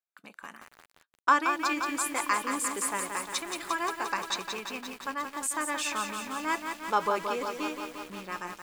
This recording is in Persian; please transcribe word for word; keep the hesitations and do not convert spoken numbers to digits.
میکنند. آرنج دوست عروس به سر بچه میخورد و بچه گریه میکند و سرش را میمالد و با گریه میرود